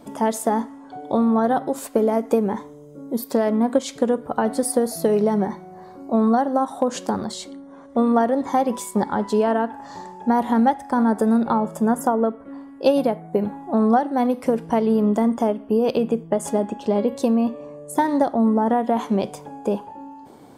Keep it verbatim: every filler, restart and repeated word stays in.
Tərsə, onlara uf belə demə. Üstlərinə qışqırıb acı söz söyləmə. Onlarla xoş danış. Onların hər ikisini acıyaraq, mərhəmət qanadının altına salıb, ey Rəbbim, onlar məni körpəliyimdən tərbiyə edib bəslədikləri kimi, sən də onlara rəhm et, de.